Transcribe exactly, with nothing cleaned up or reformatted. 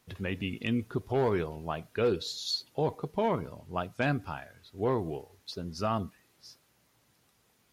may be incorporeal like ghosts, or corporeal like vampires, werewolves, and zombies.